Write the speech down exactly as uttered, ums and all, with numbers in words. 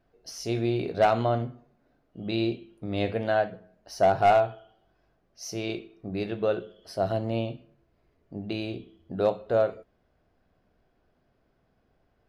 C V Raman, B Meghnad Saha, C Birbal Sahni, D doctor